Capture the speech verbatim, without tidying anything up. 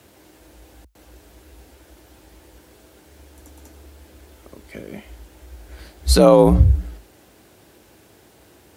Okay. So